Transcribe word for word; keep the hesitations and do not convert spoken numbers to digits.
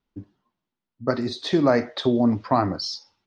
but it's too late to warn Primus.